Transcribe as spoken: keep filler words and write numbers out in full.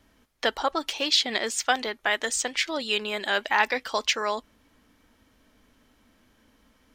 The publication is funded by the Central Union of Agricultural